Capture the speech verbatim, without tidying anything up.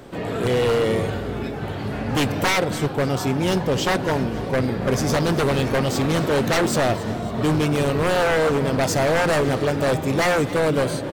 eh, dictar sus conocimientos ya con, con precisamente con el conocimiento de causa de un viñedo nuevo, de una envasadora, de una planta de destilado y todos los